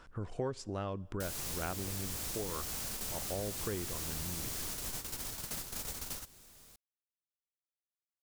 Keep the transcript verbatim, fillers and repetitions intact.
her hoarse, loud breath rattling in horror while all prayed on their knees.